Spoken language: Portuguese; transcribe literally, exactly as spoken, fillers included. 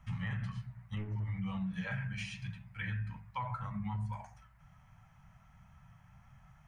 momento envolvendo uma mulher vestida de preto tocando uma flauta.